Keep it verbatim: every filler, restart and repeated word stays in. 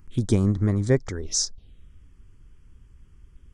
he gained many victories.